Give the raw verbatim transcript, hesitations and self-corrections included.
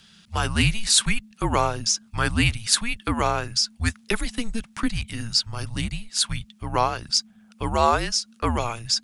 My lady sweet, arise, my lady sweet, arise, with everything that pretty is, my lady sweet, arise. Arise, arise,